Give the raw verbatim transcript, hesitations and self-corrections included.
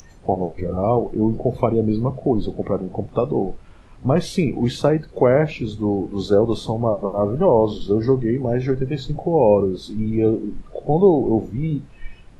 de forma geral, eu faria a mesma coisa, eu compraria um computador. Mas sim, os side quests do, do Zelda são maravilhosos. Eu joguei mais de oitenta e cinco horas e eu, quando eu vi